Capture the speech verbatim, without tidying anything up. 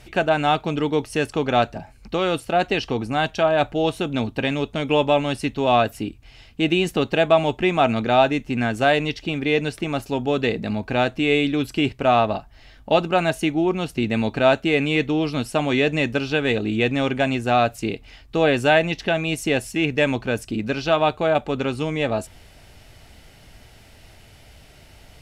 nikada nakon Drugog svjetskog rata. To je od strateškog značaja, posebno u trenutnoj globalnoj situaciji. Jedinstvo trebamo primarno graditi na zajedničkim vrijednostima slobode, demokratije i ljudskih prava. Odbrana sigurnosti i demokratije nije dužnost samo jedne države ili jedne organizacije. To je zajednička misija svih demokratskih država koja podrazumijeva